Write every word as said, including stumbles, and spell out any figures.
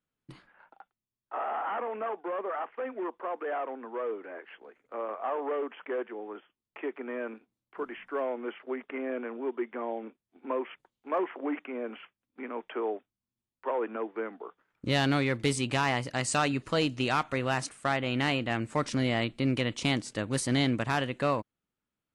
Uh, I don't know, brother. I think we're probably out on the road, actually. Uh, our road schedule is kicking in pretty strong this weekend, and we'll be gone most most weekends, you know, till probably November. Yeah, I know you're a busy guy. I, I saw you played the Opry last Friday night. Unfortunately, I didn't get a chance to listen in, but how did it go?